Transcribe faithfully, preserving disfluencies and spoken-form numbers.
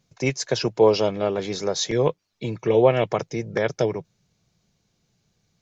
Els partits que s'oposen la legislació inclouen el Partit Verd Europeu.